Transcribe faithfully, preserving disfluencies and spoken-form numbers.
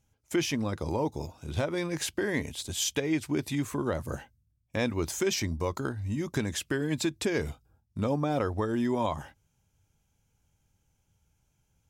Fishing like a local is having an experience that stays with you forever. And with Fishing Booker, you can experience it too, no matter where you are.